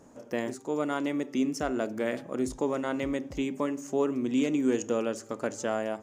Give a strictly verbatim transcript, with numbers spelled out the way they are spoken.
सकते हैं। इसको बनाने में तीन साल लग गए और इसको बनाने में three point four million US dollars का खर्चा आया।